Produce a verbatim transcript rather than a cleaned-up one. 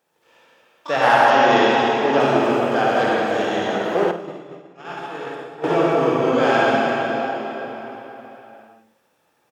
Tehát egyrészt hogyan tudunk társadalmi fogni, másrészt hogyan tudunk növelni